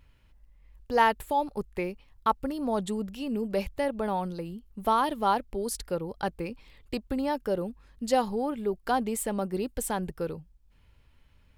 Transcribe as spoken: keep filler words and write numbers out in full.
Platform ਉੱਤੇ ਆਪਣੀ ਮੌਜੂਦਗੀ ਨੂੰ ਬਿਹਤਰ ਬਣਾਉਣ ਲਈ ਵਾਰ ਵਾਰ ਪੋਸਟ ਕਰੋ ਅਤੇ ਟਿੱਪਣੀਆਂ ਕਰੋ ਜਾਂ ਹੋਰ ਲੋਕਾਂ ਦੀ ਸਮੱਗਰੀ ਪਸੰਦ ਕਰੋ।